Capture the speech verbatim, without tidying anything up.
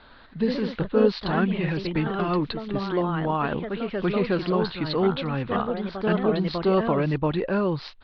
This is the first time he has been out this long while, for he has lost his old driver and wouldn't stir for anybody else.